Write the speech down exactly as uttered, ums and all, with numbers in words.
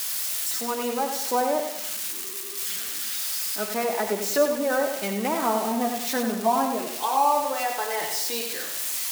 twenty, let's play it. Okay, I can still hear it, and now I'm going to turn the volume all the way up on that speaker.